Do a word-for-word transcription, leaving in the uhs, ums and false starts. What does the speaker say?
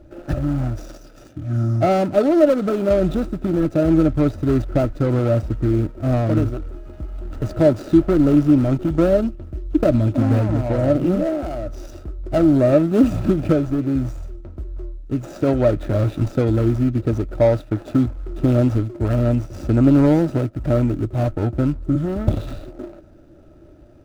Uh, yeah. Um, I will let everybody know in just a few minutes I am going to post today's Croctober recipe. Um, what is it? It's called Super Lazy Monkey Bread. You've had monkey oh, bread before, haven't you? Yes. I love this because it is, it's so white trash and so lazy because it calls for two cans of Grand's cinnamon rolls, like the kind that you pop open. Mm-hmm.